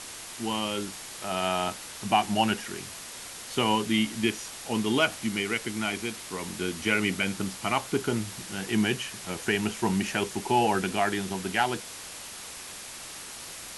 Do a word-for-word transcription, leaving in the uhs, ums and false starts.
was uh, about monitoring. So the this on the left, you may recognize it from the Jeremy Bentham's Panopticon uh, image, uh, famous from Michel Foucault or the Guardians of the Galaxy.